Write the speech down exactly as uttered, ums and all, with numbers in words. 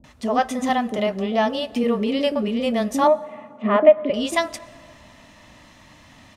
저 같은 사람들의 물량이 뒤로 밀리고 밀리면서 사백 주 이상